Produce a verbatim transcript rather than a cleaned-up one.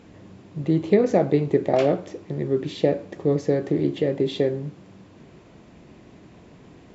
Details are being developed and will be shared closer to each edition